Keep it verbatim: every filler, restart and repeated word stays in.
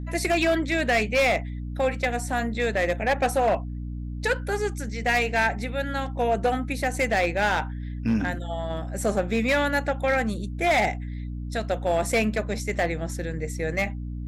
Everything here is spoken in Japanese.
私がよんじゅう代で、かおりちゃんがさんじゅう代だから、やっぱそう、ちょっとずつ時代が、自分のこう、ドンピシャ世代が、うん、あの、そうそう、微妙なところにいて、ちょっとこう、選曲してたりもするんですよね。